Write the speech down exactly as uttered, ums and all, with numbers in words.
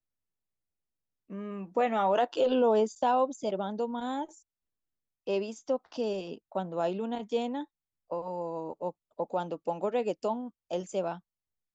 Mm, Bueno, ahora que lo he estado observando más, he visto que cuando hay luna llena o, o- o cuando pongo reggaetón, él se va.